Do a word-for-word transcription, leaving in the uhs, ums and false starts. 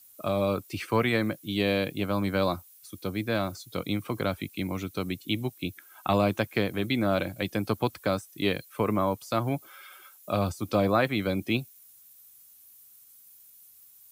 uh, tých fóriem je, je veľmi veľa. Sú to videá, sú to infografiky, môžu to byť e-booky, ale aj také webináre. Aj tento podcast je forma obsahu. Uh, sú to aj live eventy.